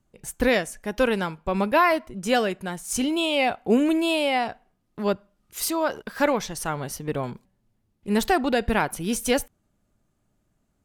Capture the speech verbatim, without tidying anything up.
стресс, который нам помогает, делает нас сильнее, умнее, вот, все хорошее самое соберем. И на что я буду опираться? Естественно,